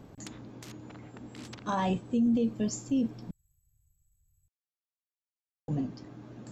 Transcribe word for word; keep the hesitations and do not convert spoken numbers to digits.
I think they perceived the moment.